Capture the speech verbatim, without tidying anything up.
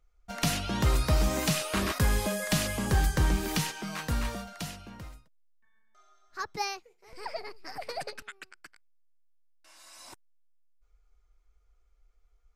Hoppe!